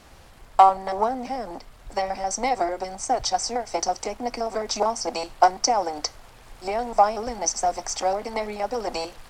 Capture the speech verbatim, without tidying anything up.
On the one hand, there has never been such a surfeit of technical virtuosity and talent. Young violinists of extraordinary ability,